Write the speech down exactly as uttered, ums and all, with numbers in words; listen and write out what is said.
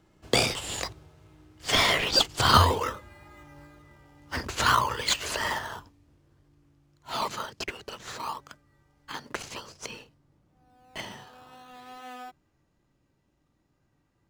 Pith, fair is foul, and foul is fair. Hover through the fog and filthy air.